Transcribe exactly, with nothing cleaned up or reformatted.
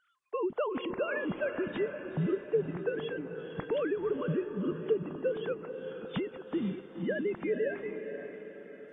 गौतम शिंदाळ्यांसाठीचे नृत्य दिग्दर्शन बॉलिवूडमधील नृत्य दिग्दर्शक जीत सिंग यांनी केले आहे.